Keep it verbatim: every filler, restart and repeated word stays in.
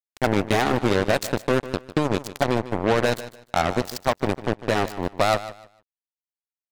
coming down here. That's the first of two that's coming toward us. Uh, this is helping to push down from the cloud.